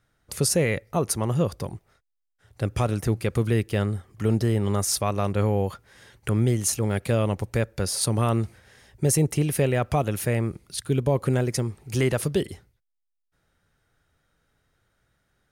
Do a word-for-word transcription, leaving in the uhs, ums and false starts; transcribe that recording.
att få se allt som man har hört om. Den paddeltokiga publiken, blondinernas svallande hår, de milslånga köerna på Peppes som han med sin tillfälliga paddelfame skulle bara kunna liksom glida förbi.